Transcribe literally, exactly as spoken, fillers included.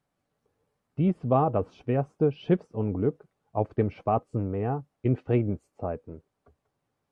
Dies war das schwerste Schiffsunglück auf dem Schwarzen Meer in Friedenszeiten.